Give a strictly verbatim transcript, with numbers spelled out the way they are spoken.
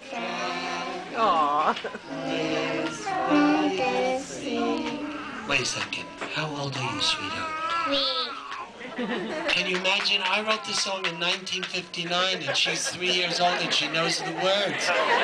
Aww. Wait a second. How old are you, sweetheart? Three. Can you imagine? I wrote this song in nineteen fifty-nine and she's three years old and she knows the words.